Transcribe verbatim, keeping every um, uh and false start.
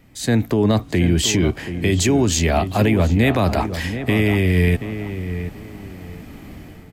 戦闘なっている州、えー、ジョージアあるいはネバダ、えー